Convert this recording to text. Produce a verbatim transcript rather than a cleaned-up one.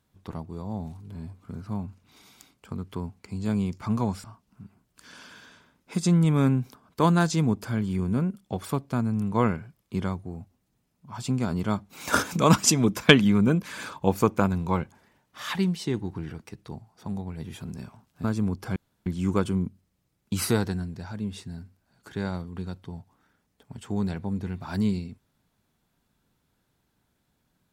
더라고요. 네, 그래서 저도 또 굉장히 반가웠어요. 혜진님은 떠나지 못할 이유는 없었다는 걸 이라고 하신 게 아니라 떠나지 못할 이유는 없었다는 걸 하림 씨의 곡을 이렇게 또 선곡을 해주셨네요. 떠나지 못할 이유가 좀 있어야 되는데 하림 씨는 그래야 우리가 또 정말 좋은 앨범들을 많이